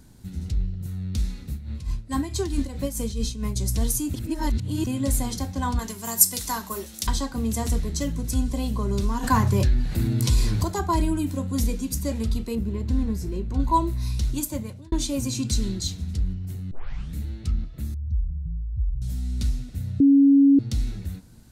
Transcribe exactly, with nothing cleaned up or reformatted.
La meciul dintre P S G și Manchester City, Liverpool se așteaptă la un adevărat spectacol, așa că mizează pe cel puțin trei goluri marcate. Cota pariului propus de tipsterul echipei biletul zilei punct com este de unu virgulă șaizeci și cinci.